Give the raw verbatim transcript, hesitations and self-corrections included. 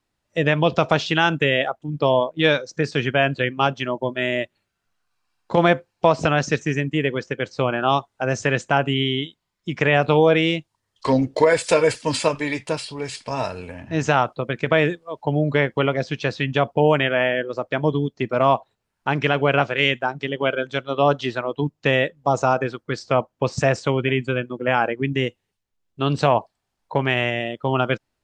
ed è molto affascinante, appunto, io spesso ci penso e immagino come, come possano essersi sentite queste persone, no? Ad essere stati i creatori. Con questa responsabilità sulle spalle. Esatto, perché poi comunque quello che è successo in Giappone eh, lo sappiamo tutti, però anche la guerra fredda, anche le guerre al giorno d'oggi sono tutte basate su questo possesso o utilizzo del nucleare, quindi non so come, come una persona.